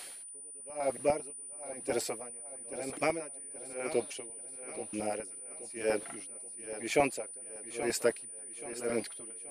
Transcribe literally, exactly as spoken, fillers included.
powodowała bardzo duże zainteresowanie. Mamy nadzieję, że to przełoży na rezerwację już w miesiącach. To jest taki element, który